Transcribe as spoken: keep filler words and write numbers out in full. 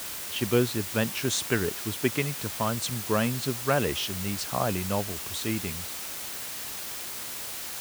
Shiba's adventurous spirit was beginning to find some grains of relish in these highly novel proceedings.